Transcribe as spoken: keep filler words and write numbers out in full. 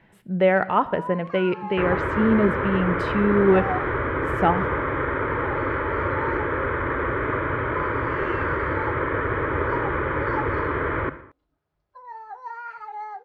their office. And if they, they are seen as being too soft,